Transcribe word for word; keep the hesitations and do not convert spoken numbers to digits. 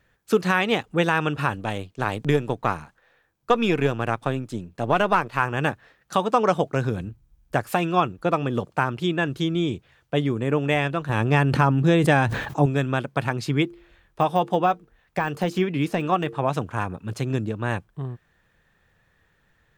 สุดท้ายเนี่ยเวลามันผ่านไปหลายเดือนกว่าๆก็มีเรือมารับเขาจริงๆแต่ว่าระหว่างทางนั้นน่ะเขาก็ต้องระหกระเหินจากไส้ง่อนก็ต้องไปหลบตามที่นั่นที่นี่ไปอยู่ในโรงแรมต้องหางานทำเพื่อที่จะเอาเงินมาประทังชีวิตเพราะเขาพบว่าการใช้ชีวิตอยู่ที่ไส้ง่อนในภาวะสงครามอ่ะมันใช้เงินเยอะมาก